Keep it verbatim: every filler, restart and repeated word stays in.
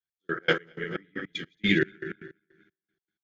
After having agreed to Peter.